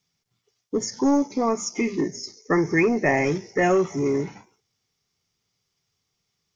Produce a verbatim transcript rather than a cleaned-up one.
The school draws students from Green Bay, Bellevue,